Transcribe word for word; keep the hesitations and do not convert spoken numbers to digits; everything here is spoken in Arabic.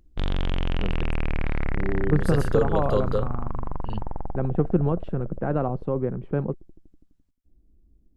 ممكن. بص انا وبالذات في دوري بصراحه الابطال ده. لما مم. لما شفت الماتش انا كنت قاعد على اعصابي، انا مش فاهم اصلا